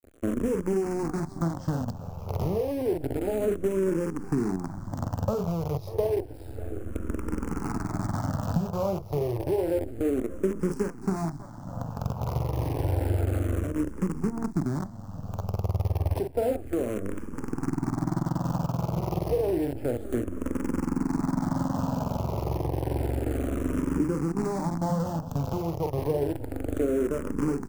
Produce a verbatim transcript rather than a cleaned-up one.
Very interesting. He doesn't know on my own, he's always on the road, so that makes